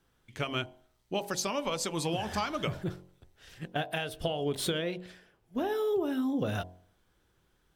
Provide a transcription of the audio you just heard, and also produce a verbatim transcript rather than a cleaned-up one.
become a, well, for some of us, it was a long time ago. As Paul would say, well, well, well.